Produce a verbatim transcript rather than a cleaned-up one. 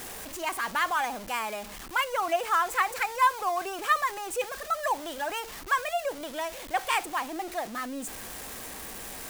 วิทยาศาสตร์บ้าบออะไรของแกเลยมันอยู่ในท้องฉันฉันย่อมรู้ดีถ้ามันมีชีวิตมันก็ต้องดุกดิกแล้วดิมันไม่ได้ดุกดิกเลยแล้วแกจะปล่อยให้มันเกิดมามี